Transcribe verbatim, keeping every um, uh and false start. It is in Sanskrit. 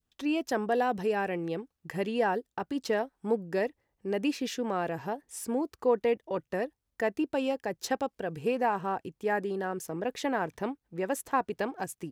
राष्ट्रियचम्बलाभयारण्यं, घरियाल् अपि च मुग्गर्, नदीशिशुमारः, स्मूत् कोटेड् ओट्टर्, कतिपय कच्छपप्रभेदाः इत्यादीनां संरक्षणार्थं व्यवस्थापितम् अस्ति।